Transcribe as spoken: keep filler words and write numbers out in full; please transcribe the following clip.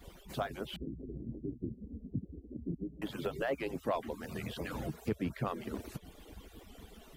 Titus. This is a nagging problem in these new hippie communes.